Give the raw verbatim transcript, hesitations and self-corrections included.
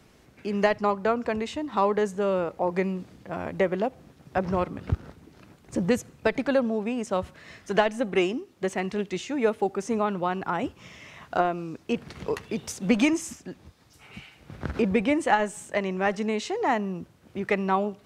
in that knockdown condition, how does the organ uh, develop abnormally. So this particular movie is of, so that's the brain, the central tissue. You're focusing on one eye. Um, it, it begins, it begins as an invagination, and you can now